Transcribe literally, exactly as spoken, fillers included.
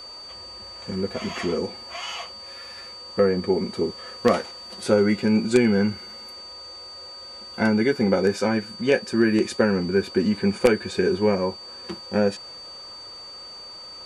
Okay, look at the drill. Very important tool. Right, so we can zoom in. And the good thing about this, I've yet to really experiment with this, but you can focus it as well. Uh,